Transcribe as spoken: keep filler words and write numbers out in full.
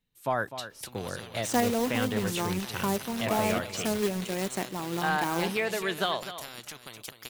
Fart score at the founder retrieve time. F A R T. Uh, and here are the results.